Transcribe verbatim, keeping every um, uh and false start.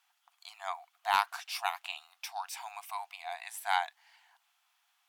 you know, backtracking towards homophobia is that